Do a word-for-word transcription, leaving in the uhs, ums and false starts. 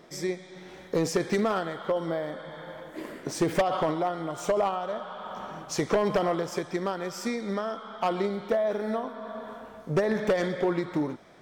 in settimane, come si fa con l'anno solare, si contano le settimane sì, ma all'interno del tempo liturgico.